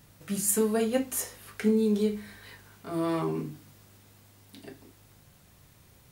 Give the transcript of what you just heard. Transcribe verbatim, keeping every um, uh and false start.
описывает в книге